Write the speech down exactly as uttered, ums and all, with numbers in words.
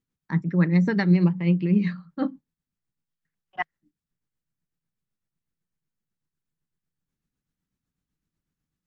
Así que bueno, eso también va a estar incluido.